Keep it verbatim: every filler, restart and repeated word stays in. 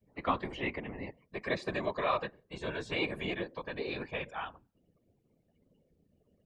Ik kan het u verzekeren, meneer. De Christendemocraten die zullen zegevieren tot in de eeuwigheid. Amen.